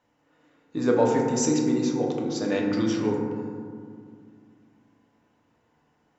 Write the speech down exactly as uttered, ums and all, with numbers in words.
It's about fifty six minutes' walk to Saint Andrew's Road